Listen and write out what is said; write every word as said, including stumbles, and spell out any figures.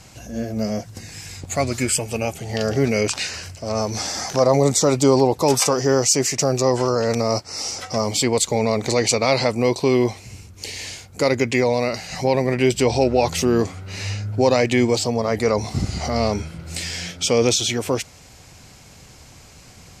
and uh, probably goof something up in here. Who knows? Um, but I'm going to try to do a little cold start here, see if she turns over, and uh, um, see what's going on. Because like I said, I have no clue. Got a good deal on it. What I'm going to do is do a whole walkthrough what I do with them when I get them. Um, so this is your first